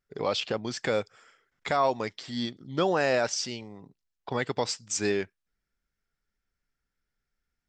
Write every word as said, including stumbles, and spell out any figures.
Eu acho que a música calma, que não é assim, como é que eu posso dizer?